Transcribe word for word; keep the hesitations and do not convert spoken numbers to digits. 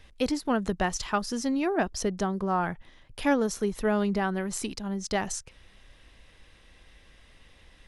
"It is one of the best houses in Europe," said Danglars, carelessly throwing down the receipt on his desk.